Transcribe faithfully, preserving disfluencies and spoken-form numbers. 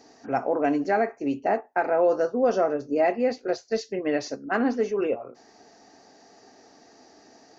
organitzar l'activitat a raó de dues hores diàries les tres primeres setmanes de juliol.